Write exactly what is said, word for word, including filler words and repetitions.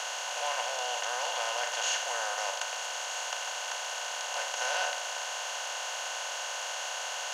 one-hole drill. I like to square it up like that.